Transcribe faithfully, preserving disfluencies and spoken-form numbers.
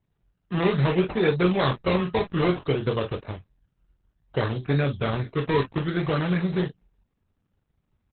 ମୁଁ ଭାବୁଛି ଏବେ ମୁଁ ଆକାଉଣ୍ଟଟା କ୍ଲୋଜ୍ କରିଦେବା କଥା, କାହିଁକି ନା ବ୍ୟାଙ୍କକୁ ତ ଏତେ ବି ଜଣା ନାହିଁ ଯେ